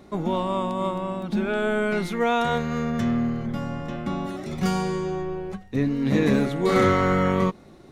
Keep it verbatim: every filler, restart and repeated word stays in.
Waters run in his world.